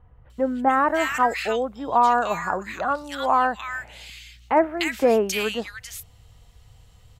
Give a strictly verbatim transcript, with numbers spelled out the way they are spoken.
No matter how old you are or how young you are, every day you're just